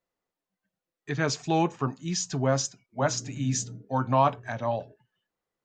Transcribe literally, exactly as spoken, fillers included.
It has flowed from east to west, west to east, or not at all.